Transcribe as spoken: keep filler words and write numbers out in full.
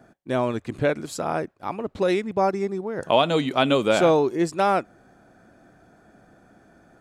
Now, on the competitive side, I'm going to play anybody anywhere. Oh, I know you. I know that. So it's not